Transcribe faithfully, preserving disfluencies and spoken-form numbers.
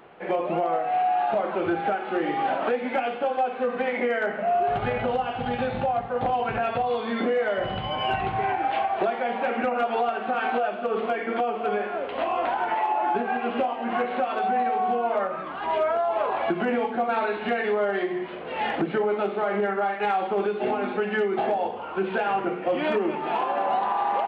Go to our parts of this country. Thank you guys so much for being here. It means a lot to be this far from home and have all of you here. Like I said, we don't have a lot of time left, so let's make the most of it. This is the song we just shot a video for. The video will come out in January, but you're with us right here, right now, so this one is for you. It's called The Sound of Truth.